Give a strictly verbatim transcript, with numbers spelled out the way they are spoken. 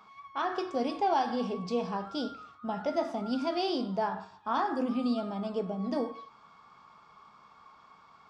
ಆಕೆ ತ್ವರಿತವಾಗಿ ಹೆಜ್ಜೆ ಹಾಕಿ ಮಠದ ಸನಿಹವೇ ಇದ್ದ ಆ ಗೃಹಿಣಿಯ ಮನೆಗೆ ಬಂದು